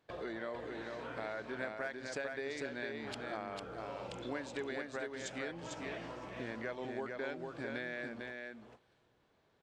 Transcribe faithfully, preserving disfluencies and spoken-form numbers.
You know, you know, uh, didn't have practice that day, and then uh, Wednesday we had practice again, and got a little work done, and then.